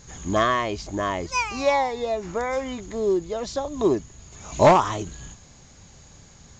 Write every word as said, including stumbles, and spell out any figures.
Nice, nice. Yeah, yeah, very good. You're so good. Oh, I